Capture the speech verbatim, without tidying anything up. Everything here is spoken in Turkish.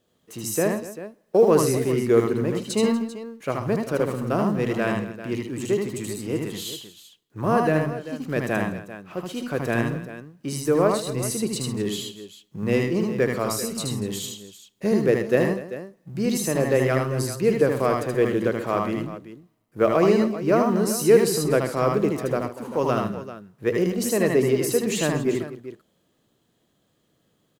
ise o vazifeyi gördürmek için rahmet tarafından verilen bir ücret-i cüziyedir. Madem hikmeten, hakikaten izdivaç nesil içindir, nev'in bekası içindir. Elbette bir senede yalnız bir defa tevellüde kabil ve ayın yalnız yarısında kabil-i telakkuh olan ve elli senede yeise düşen bir